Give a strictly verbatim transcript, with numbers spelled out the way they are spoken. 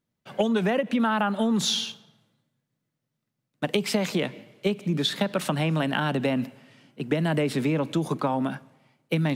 Onderwerp je maar aan ons. Maar ik zeg je, ik die de schepper van hemel en aarde ben, ik ben naar deze wereld toegekomen in mijn